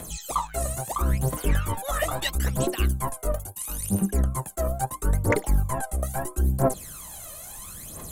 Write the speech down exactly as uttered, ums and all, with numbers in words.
완벽합니다.